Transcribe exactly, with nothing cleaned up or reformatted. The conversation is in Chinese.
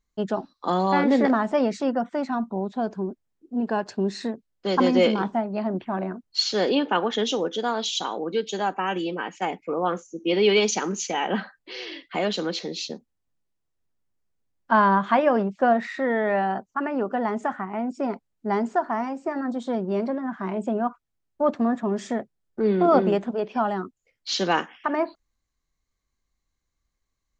一种。哦，那那但是马赛也是一个非常不错的同那个城市，对他们那次马对对，赛也很漂亮。是因为法国城市我知道的少，我就知道巴黎、马赛、普罗旺斯，别的有点想不起来了。还有什么城市？啊、还有一个是他们有个蓝色海岸线，蓝色海岸线呢，就是沿着那个海岸线有不同的城市，嗯嗯，特别特别漂亮。是吧？他们